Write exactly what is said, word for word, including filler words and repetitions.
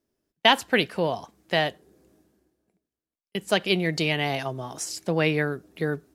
That's pretty cool that it's like in your D N A almost, the way your your